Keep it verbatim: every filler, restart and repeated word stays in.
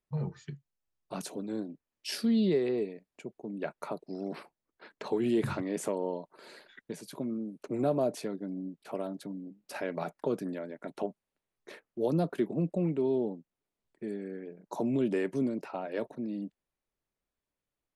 혹시? 아, 저는 추위에 조금 약하고 더위에 강해서 그래서 조금 동남아 지역은 저랑 좀 잘 맞거든요. 약간 더 워낙 그리고 홍콩도 그 건물 내부는 다 에어컨이